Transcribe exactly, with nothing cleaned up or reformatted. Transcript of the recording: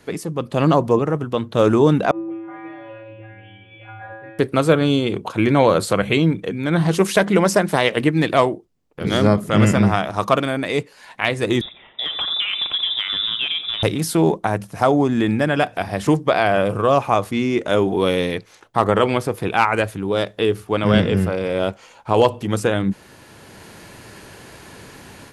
بقيس البنطلون او بجرب البنطلون اول حاجه يعني هتلفت نظري، خلينا صريحين، ان انا هشوف شكله مثلا فهيعجبني الاول. تمام، بالظبط. فمثلا م- ه- هقرر ان انا ايه عايز اقيسه. هقيسه هتتحول لان انا لا هشوف بقى الراحه فيه، او آه، هجربه مثلا في القعده في الواقف وانا م- واقف، م- آه، هوطي مثلا